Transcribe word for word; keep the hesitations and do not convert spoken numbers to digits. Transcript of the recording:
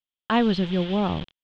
I was of your world.